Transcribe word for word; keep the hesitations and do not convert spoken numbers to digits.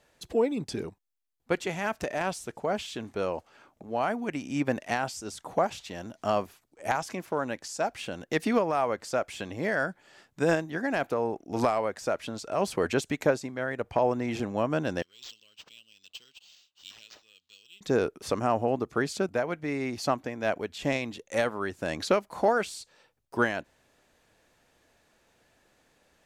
it's pointing to. But you have to ask the question, Bill, why would he even ask this question of asking for an exception? If you allow exception here, then you're going to have to allow exceptions elsewhere. Just because he married a Polynesian woman and they raised a large family in the church, he has the ability to somehow hold the priesthood. That would be something that would change everything. So, of course, Grant,